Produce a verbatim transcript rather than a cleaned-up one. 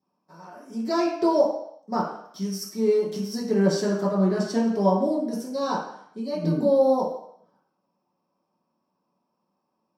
意外と、まあ、傷つけ、傷ついていらっしゃる方もいらっしゃるとは思うんですが、意外とこう、